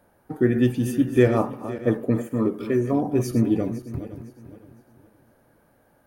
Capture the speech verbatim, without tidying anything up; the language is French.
Que les déficits dérapent, elle confond le présent et son bilan.